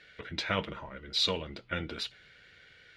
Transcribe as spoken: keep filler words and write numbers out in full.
in Taubenheim in Solent and Dis